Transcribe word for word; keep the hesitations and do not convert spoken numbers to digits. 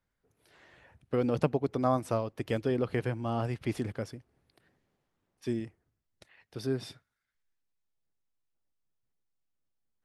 Pero no es tampoco tan avanzado, te quedan todavía los jefes más difíciles casi. Sí, entonces,